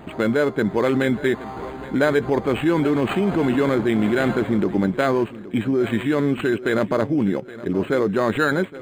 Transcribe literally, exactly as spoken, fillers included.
suspender temporalmente la deportación de unos cinco millones de inmigrantes indocumentados y su decisión se espera para junio. El vocero Josh Earnest